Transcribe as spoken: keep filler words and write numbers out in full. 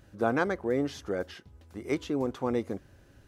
Dynamic range stretch, the H E one twenty can